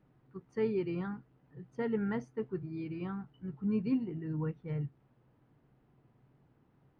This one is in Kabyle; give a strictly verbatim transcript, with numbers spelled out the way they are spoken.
d tayri, d talemmast akked yiri, nekkni d ilel d wakal.